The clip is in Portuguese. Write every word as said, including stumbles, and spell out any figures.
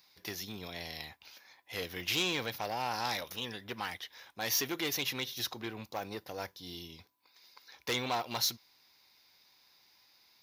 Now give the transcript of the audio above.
ETzinho é, é verdinho, vai falar, ah, eu vim de Marte. Mas você viu que recentemente descobriram um planeta lá que tem uma, uma sub...